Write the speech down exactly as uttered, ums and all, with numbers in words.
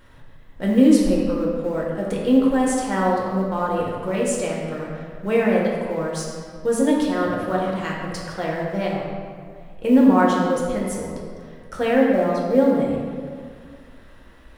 A newspaper report of the inquest held on the body of Grace Danver, wherein, of course, was an account of what had happened to Clara Vale. In the margin was penciled, Clara Vale's real name.